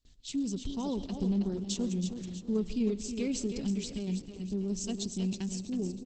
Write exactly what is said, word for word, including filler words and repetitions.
She was appalled at the number of children who appeared scarcely to understand that there was such a thing as school.